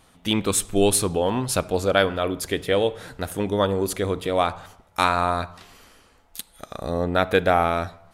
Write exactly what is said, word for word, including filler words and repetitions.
týmto spôsobom sa pozerajú na ľudské telo, na fungovanie ľudského tela a na teda